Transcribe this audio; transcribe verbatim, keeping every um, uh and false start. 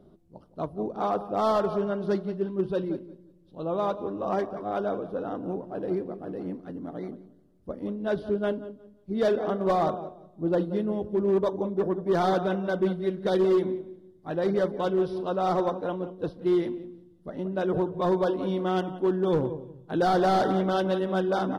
واقتفوا آثار سنن سيد المرسلين صلوات الله تعالى وسلامه عليه وعليهم أجمعين. فإن السنن هي الأنوار. وزينوا قلوبكم بحب هذا النبي الكريم عليه أفضل الصلاة وأكرم التسليم. فإن الحب هو الإيمان كله. ألا لا إيمان لمن لا